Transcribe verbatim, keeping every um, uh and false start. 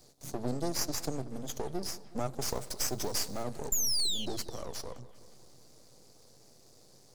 For Windows system administrators, Microsoft suggests migrating to Windows PowerShell.